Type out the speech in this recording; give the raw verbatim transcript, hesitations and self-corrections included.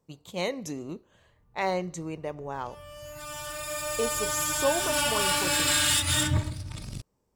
we can do and doing them well. It's of so much more importance